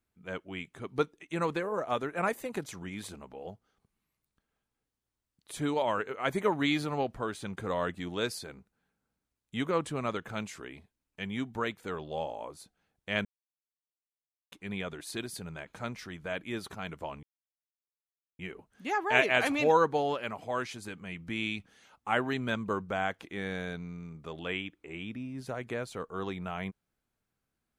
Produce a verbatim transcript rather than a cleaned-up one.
that we could. But, you know, there are other, and I think it's reasonable to our, I think a reasonable person could argue, listen, you go to another country and you break their laws, and any other citizen in that country, that is kind of on you. Yeah, right. As I mean, horrible and harsh as it may be, I remember back in the late eighties, I guess, or early nineties,